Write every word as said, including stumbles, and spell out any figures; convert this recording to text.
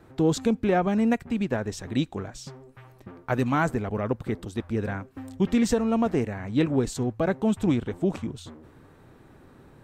todos que empleaban en actividades agrícolas. Además de elaborar objetos de piedra, utilizaron la madera y el hueso para construir refugios.